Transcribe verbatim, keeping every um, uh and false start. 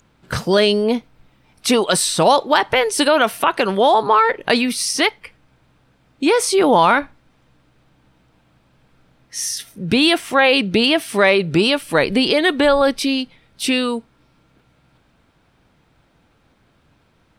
cling to assault weapons to go to fucking Walmart? Are you sick? Yes, you are. Be afraid, be afraid, be afraid. The inability to